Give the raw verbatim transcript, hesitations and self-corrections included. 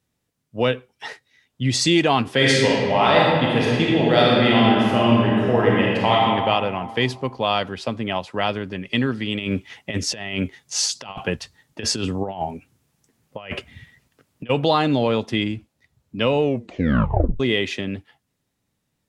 what you see it on Facebook. Why? Because people rather be on their phone recording it, talking about it on Facebook Live or something else, rather than intervening and saying, stop it. This is wrong. Like, no blind loyalty, no affiliation,